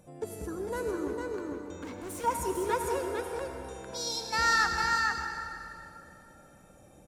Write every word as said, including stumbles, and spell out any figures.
そんなの私は知りません。みんな